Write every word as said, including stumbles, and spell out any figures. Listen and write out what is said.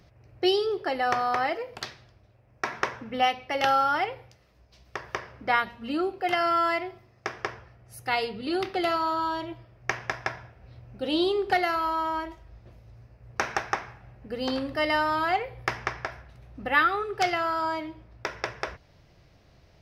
pink color, black color, dark blue color, sky blue color, green color, green color, brown color,